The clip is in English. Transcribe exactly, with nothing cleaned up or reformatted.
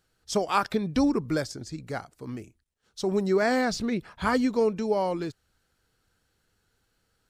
so I can do the blessings he got for me. So when you ask me, how you going to do all this?